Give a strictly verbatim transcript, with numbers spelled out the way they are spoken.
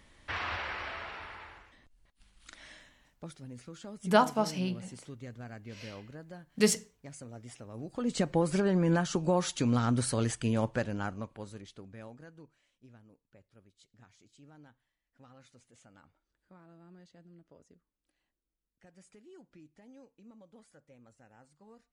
Dat was heden. Dus ja sam Vladislava Vukulića, pozdravljam i našu gošću, mladu solistkinju opere Narodnog pozorišta u Beogradu, Ivanu Petrović-Gašić. Ivana, hvala što ste sa nama. Hvala vama još jednom na pozivu. Kada ste vi u pitanju, imamo dosta tema za razgovor.